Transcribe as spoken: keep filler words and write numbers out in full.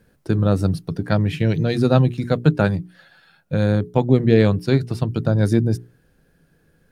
Tym razem spotykamy się no i zadamy kilka pytań pogłębiających. To są pytania z jednej strony